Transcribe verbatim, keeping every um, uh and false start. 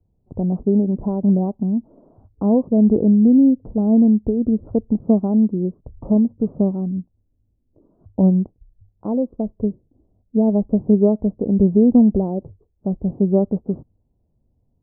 dann nach wenigen Tagen merken, auch wenn du in mini kleinen Babyschritten vorangehst, kommst du voran. Und alles, was dich, ja, was dafür sorgt, dass du in Bewegung bleibst, was dafür sorgt, dass du